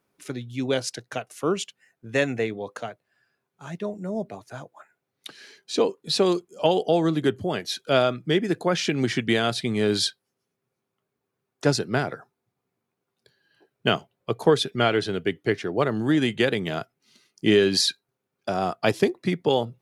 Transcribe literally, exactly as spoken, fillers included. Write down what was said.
for the U S to cut first, then they will cut. I don't know about that one. So, so all, all really good points. Um, maybe the question we should be asking is, does it matter? No, of course it matters in the big picture. What I'm really getting at is, uh, I think people